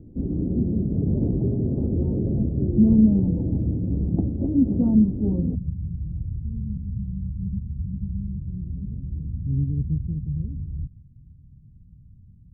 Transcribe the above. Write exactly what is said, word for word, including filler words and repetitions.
No, ma'am. Please stand before me. Did you get a picture of the horse?